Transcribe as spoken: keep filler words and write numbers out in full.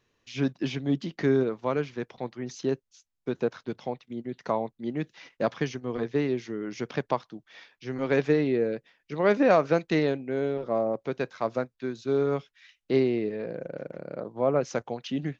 Je, je me dis que voilà, je vais prendre une sieste peut-être de trente minutes, quarante minutes, et après je me réveille et je, je prépare tout. Je me réveille, euh, je me réveille à vingt et une heures, à, peut-être à vingt-deux heures, et euh, voilà, ça continue.